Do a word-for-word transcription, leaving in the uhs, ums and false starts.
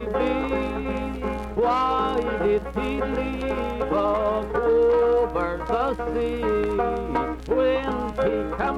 Why did he leave us over the sea when he comes